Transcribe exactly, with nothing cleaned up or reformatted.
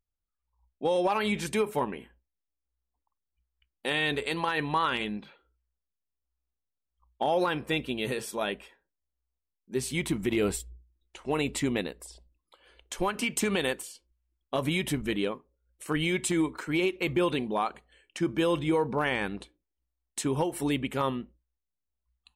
well, why don't you just do it for me? And in my mind, all I'm thinking is like, this YouTube video is twenty-two minutes. twenty-two minutes of a YouTube video for you to create a building block to build your brand to hopefully become